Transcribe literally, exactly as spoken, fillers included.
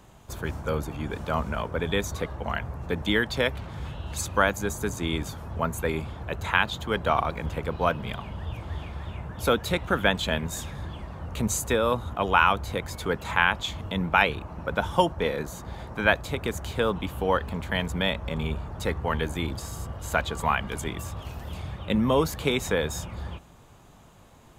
For those of you that don't know, but it is tick-borne. The deer tick spreads this disease once they attach to a dog and take a blood meal. So tick preventions can still allow ticks to attach and bite, but the hope is that that tick is killed before it can transmit any tick-borne disease, such as Lyme disease. In most cases,